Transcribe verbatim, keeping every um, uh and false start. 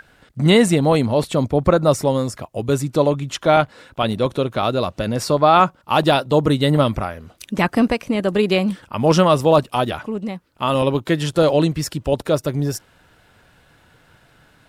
Dnes je mojím hosťom popredná slovenská obezitologička, pani doktorka Adela Penesová. Aďa, dobrý deň vám prajem. Ďakujem pekne, dobrý deň. A môžem vás volať Aďa? Kľudne. Áno, lebo keďže to je olympijský podcast, tak my